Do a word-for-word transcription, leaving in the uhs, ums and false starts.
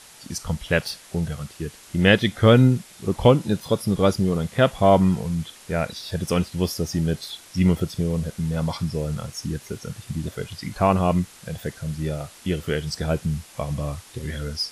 die ist komplett ungarantiert. Die Magic können oder konnten jetzt trotzdem nur dreißig Millionen an Cap haben und ja, ich hätte jetzt auch nicht gewusst, dass sie mit siebenundvierzig Millionen hätten mehr machen sollen, als sie jetzt letztendlich in dieser Free Agency getan haben. Im Endeffekt haben sie ja ihre Free Agents gehalten, Bamba, Gary Harris